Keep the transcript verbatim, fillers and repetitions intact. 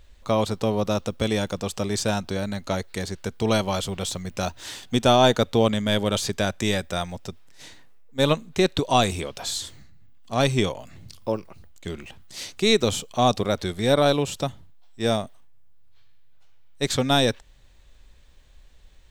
kausi. Toivotaan, että peliaika tuosta lisääntyy ja ennen kaikkea sitten tulevaisuudessa, mitä, mitä aika tuo, niin me ei voida sitä tietää, mutta meillä on tietty aihio tässä. Aihio on. On. Kyllä. Kiitos Aatu Räty vierailusta ja eikö se ole näin, että